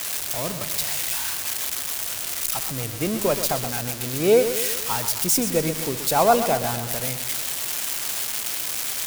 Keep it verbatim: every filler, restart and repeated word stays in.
और बढ़ जाएगा। अपने दिन को अच्छा बनाने के लिए आज किसी गरीब को चावल का दान करें।